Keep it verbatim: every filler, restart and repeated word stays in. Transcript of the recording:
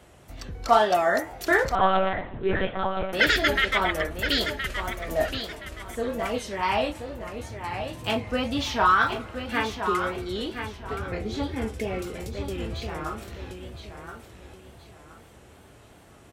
Color. Purple. Color. We're in our combination of the color pink. Pink. So nice, right? So nice, right? And pwede siyang hand carry. Pwede siyang hand carry and pwede rin siyang